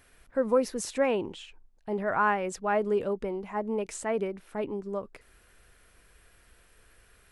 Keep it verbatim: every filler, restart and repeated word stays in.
Her voice was strange, and her eyes, widely opened, had an excited, frightened look.